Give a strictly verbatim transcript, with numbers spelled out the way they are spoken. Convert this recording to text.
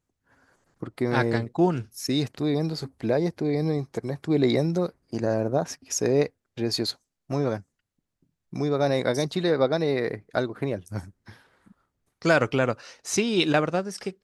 Porque A me, Cancún. sí, estuve viendo sus playas, estuve viendo en internet, estuve leyendo y la verdad es que se ve precioso. Muy bacán. Muy bacán. eh, Acá en Chile, bacán es algo genial. Claro, claro. Sí, la verdad es que